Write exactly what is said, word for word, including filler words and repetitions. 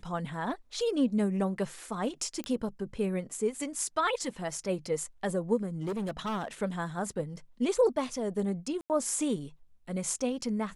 upon her. She need no longer fight to keep up appearances in spite of her status as a woman living apart from her husband. Little better than a divorcee, an estate in